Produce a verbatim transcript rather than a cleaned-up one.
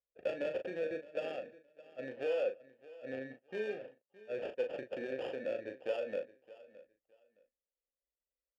but nothing that is done, unworked, and improve as the situation and enjoyment.